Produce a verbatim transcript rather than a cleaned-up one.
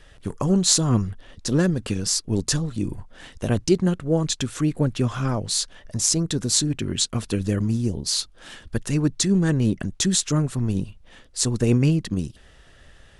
Your own son, Telemachus, will tell you that I did not want to frequent your house and sing to the suitors after their meals, but they were too many and too strong for me, so they made me.